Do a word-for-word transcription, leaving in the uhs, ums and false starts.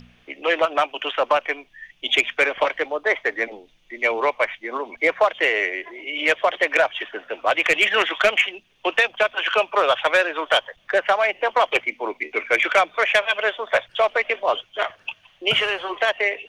Noi n-am putut să batem nici experiențe foarte modeste din, din Europa și din lume. E foarte, e foarte grav ce se întâmplă. Adică nici nu jucăm și putem să jucăm prost, dar să avem rezultate. Că s-a mai întâmplat pe timpul lui Pitur, că jucam prost și aveam rezultate. Sau pe timpul altul. Da. Nici rezultate